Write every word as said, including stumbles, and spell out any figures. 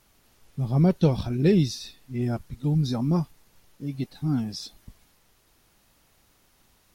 War amatoc'h al-laezh eo ar pegomzer-mañ eget hennezh.